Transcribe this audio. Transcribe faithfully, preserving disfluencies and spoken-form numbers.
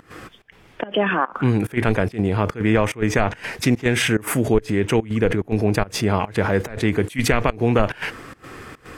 大家好。嗯，非常感谢您哈，特别要说一下，今天是复活节周一的这个公共假期哈，而且还在这个居家办公的